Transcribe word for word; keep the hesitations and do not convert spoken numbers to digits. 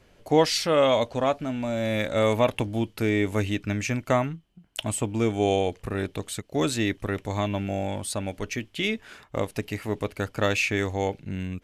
Також акуратними варто бути вагітним жінкам, особливо при токсикозі і при поганому самопочутті. В таких випадках краще його